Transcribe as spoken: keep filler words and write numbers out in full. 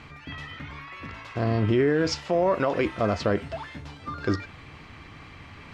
And here's four. No, wait. Oh, that's right. Because